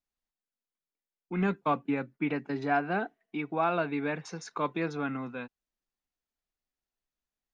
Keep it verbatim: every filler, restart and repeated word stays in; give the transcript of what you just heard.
Una còpia piratejada igual a diverses còpies venudes.